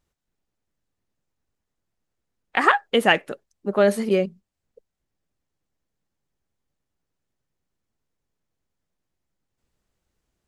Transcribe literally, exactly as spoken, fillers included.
Ajá, exacto. Me conoces bien.